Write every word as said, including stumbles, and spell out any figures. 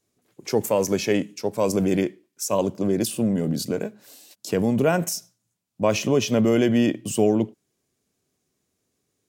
çok fazla şey, çok fazla veri, sağlıklı veri sunmuyor bizlere. Kevin Durant başlı başına böyle bir zorluk